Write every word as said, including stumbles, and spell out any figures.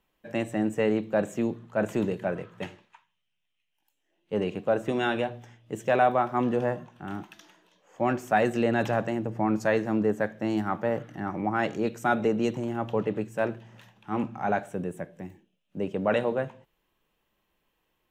हैं sans serif cursive, cursive देकर देखते हैं। ये देखिए कर्सिव में आ गया। इसके अलावा हम जो है फ़ॉन्ट साइज़ लेना चाहते हैं तो फ़ॉन्ट साइज़ हम दे सकते हैं यहाँ पे, वहाँ एक साथ दे दिए थे, यहाँ फोर्टी पिक्सल हम अलग से दे सकते हैं। देखिए बड़े हो गए।